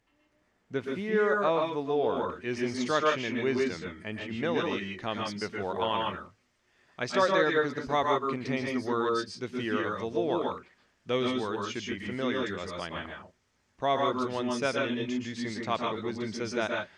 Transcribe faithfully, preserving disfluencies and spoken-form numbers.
The fear of the Lord is instruction in wisdom, and humility comes before honor. I start there because the proverb contains the words, the fear of the Lord. Those words should be familiar to us by now. Proverbs one seven, in introducing the topic of wisdom, says that